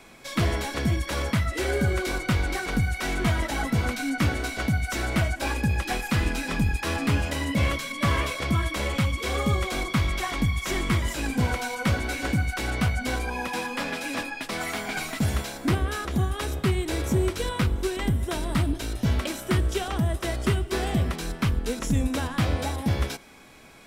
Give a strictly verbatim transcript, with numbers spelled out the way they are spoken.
Into my